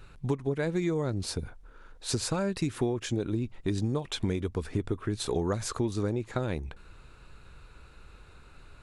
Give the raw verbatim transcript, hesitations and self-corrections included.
But whatever your answer, society fortunately is not made up of hypocrites or rascals of any kind.